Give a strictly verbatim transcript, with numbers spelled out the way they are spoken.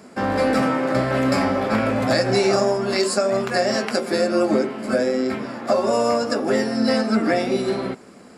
And the only song that the fiddle would play, oh, the wind and the rain.